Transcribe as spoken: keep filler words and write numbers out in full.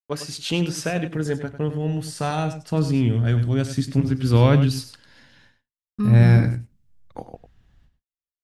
Tô assistindo série, por exemplo, é quando eu vou almoçar sozinho. Aí eu vou e assisto uns episódios. Uhum.